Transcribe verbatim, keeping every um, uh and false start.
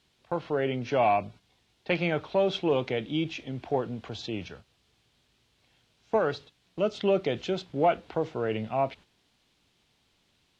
perforating job, taking a close look at each important procedure. First, let's look at just what perforating option.